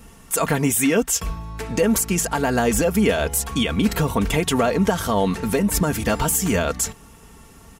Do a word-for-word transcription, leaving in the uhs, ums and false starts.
organisiert? Dembskis allerlei serviert. Ihr Mietkoch und Caterer im Dachraum, wenn's mal wieder passiert.